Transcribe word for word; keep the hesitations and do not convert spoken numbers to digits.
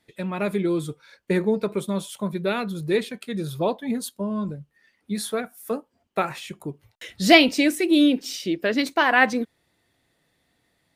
é maravilhoso. Pergunta para os nossos convidados, deixa que eles voltem e respondam. Isso é fantástico. Gente, e o seguinte, para a gente parar de